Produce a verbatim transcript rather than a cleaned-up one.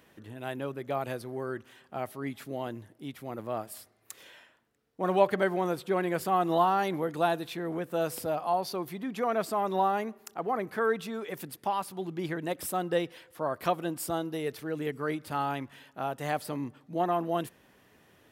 And I know that God has a word uh, for each one, each one of us. I want to welcome everyone that's joining us online. We're glad that you're with us. Uh, also, if you do join us online, I want to encourage you, if it's possible, to be here next Sunday for our Covenant Sunday. It's really a great time uh, to have some one-on-one